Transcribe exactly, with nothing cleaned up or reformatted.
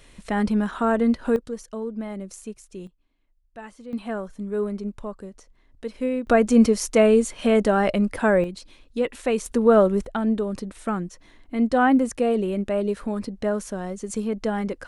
found him a hardened, hopeless old man of sixty, battered in health and ruined in pocket, but who, by dint of stays, hair-dye, and courage, yet faced the world with undaunted front, and dined as gaily in bailiff-haunted Belsize as he had dined at